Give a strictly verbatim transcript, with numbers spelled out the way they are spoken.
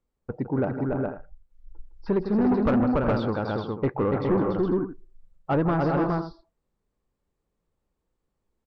particular. Seleccionemos para nuestro caso el color azul. Además, además